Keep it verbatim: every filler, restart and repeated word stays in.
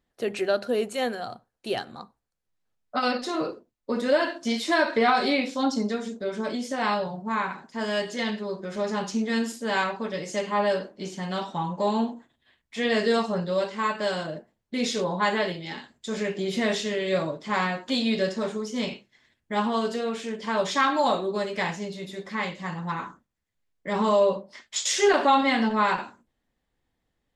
就值得推荐的点吗？呃，就我觉得的确比较异域风情，就是比如说伊斯兰文化，它的建筑，比如说像清真寺啊，或者一些它的以前的皇宫之类的，就有很多它的历史文化在里面，就是的确是有它地域的特殊性。然后就是它有沙漠，如果你感兴趣去看一看的话，然后吃的方面的话。